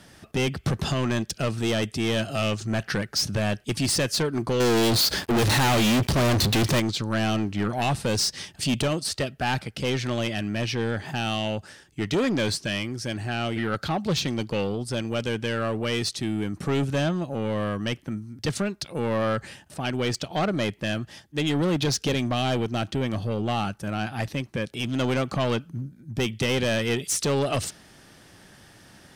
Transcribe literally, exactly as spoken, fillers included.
big proponent of the idea of metrics, that if you set certain goals with how you plan to do things around your office, if you don't step back occasionally and measure how you're doing those things and how you're accomplishing the goals and whether there are ways to improve them or make them different or find ways to automate them, then you're really just getting by with not doing a whole lot. And I, I think that even though we don't call it big data, it's still a